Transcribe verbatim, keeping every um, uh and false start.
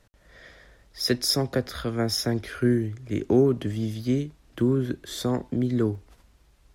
sept cent quatre-vingt-cinq rue Les Hauts de Viviers, douze, cent, Millau